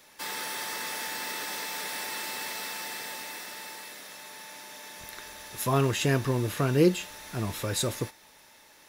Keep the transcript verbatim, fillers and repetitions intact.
The final shampoo on the front edge, and I'll face off the